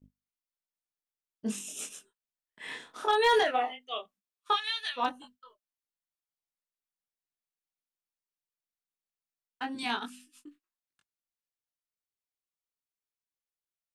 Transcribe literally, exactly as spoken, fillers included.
화면에 많이 떠. 화면에 많이 떠. 아니야.